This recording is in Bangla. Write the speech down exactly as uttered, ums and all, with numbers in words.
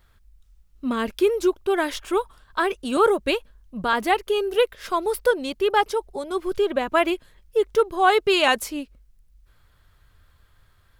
মার্কিন যুক্তরাষ্ট্র আর ইউরোপে বাজারকেন্দ্রিক সমস্ত নেতিবাচক অনুভূতির ব্যাপারে একটু ভয় পেয়ে আছি।